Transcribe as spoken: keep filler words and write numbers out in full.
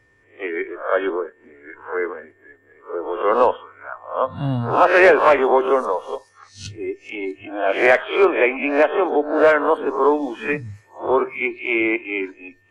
eh, el fallo fue, fue, fue bochornoso, digamos, ¿no? Mm. Pero más allá del fallo bochornoso, eh, eh, la reacción, la indignación popular no se produce porque eh, eh,